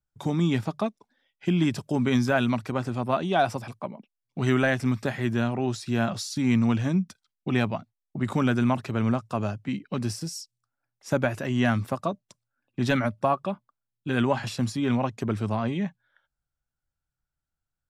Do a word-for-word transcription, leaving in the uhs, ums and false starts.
حكومية فقط هي اللي تقوم بإنزال المركبات الفضائية على سطح القمر، وهي الولايات المتحدة، روسيا، الصين والهند واليابان. وبيكون لدى المركبة الملقبة بأوديسيس سبعة أيام فقط لجمع الطاقة للألواح الشمسية المركبة الفضائية